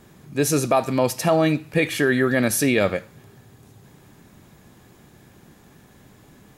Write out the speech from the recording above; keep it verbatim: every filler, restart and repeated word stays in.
This is about the most telling picture you're going to see of it.